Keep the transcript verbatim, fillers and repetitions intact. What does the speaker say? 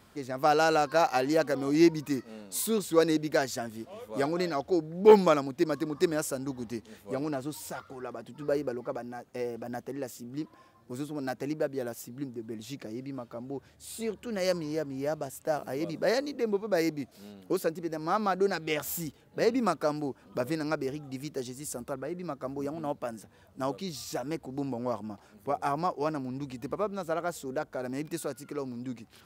que janvier alalaka aliaka me oyebite source wana ebika janvier yango ni nako bomba na motema te motema ya sanduku te yango nazo sakola batutu bayi baloka ba Nathalie la Sublime ozo Nathalie Babia la Sublime de Belgique ayebi makambo surtout na ya miya miya ba star ayebi bayani dembo pe bayebi o senti pe mama dona Bercy bayebi makambo ba vena nga Beric Divita Jésus Central bayebi makambo yango na opanza na oki jamais ko bomba ngo Arma po Arma wana munduki te papa na zalaka soda kala mais ebite so article munduki